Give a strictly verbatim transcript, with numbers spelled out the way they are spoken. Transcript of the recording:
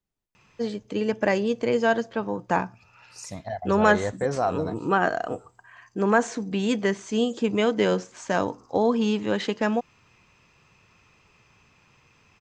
de trilha para ir, três horas para voltar. Sim, é, mas Numa, aí é pesado, né? uma, numa subida, assim, que, meu Deus do céu, horrível. Achei que ia morrer.